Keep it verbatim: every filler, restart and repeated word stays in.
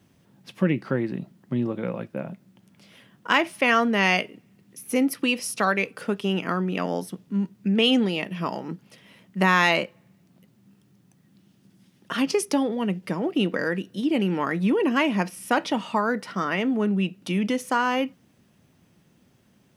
It's pretty crazy when you look at it like that. I've found that since we've started cooking our meals m- mainly at home, that I just don't want to go anywhere to eat anymore. You and I have such a hard time when we do decide